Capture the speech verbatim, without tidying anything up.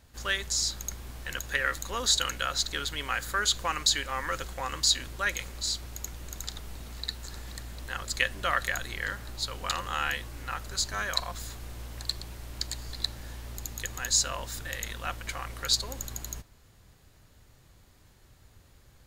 plates, and a pair of glowstone dust gives me my first quantum suit armor, the quantum suit leggings. Now it's getting dark out here, so why don't I knock this guy off, get myself a Lapitron crystal,